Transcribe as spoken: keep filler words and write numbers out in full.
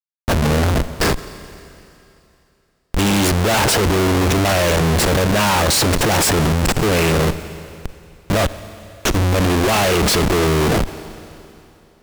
These battered lands that are now so flaccid and frail, not too many lives ago,